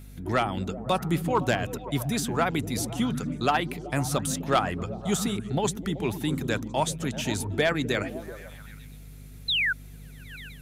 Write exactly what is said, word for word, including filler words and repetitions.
ground. But before that, if this rabbit is cute, like and subscribe. You see, most people think that ostriches bury their